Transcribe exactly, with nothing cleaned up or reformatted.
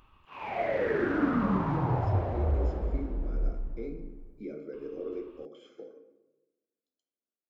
Filmada en y alrededor de Oxford.